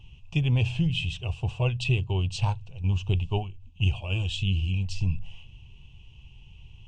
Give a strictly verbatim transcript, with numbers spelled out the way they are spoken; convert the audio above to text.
Det der med fysisk at få folk til at gå i takt, at nu skal de gå i højre side hele tiden,